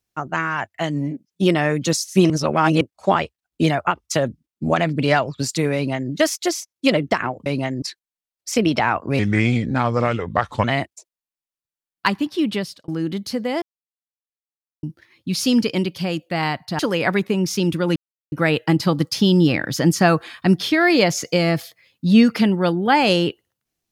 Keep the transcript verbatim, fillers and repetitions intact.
about that and, you know, just feeling as though I get quite, you know, up to what everybody else was doing and just, just, you know, doubting and silly doubt, really. Maybe now that I look back on it. I think you just alluded to this. You seem to indicate that uh, actually everything seemed really great until the teen years. And so I'm curious if you can relate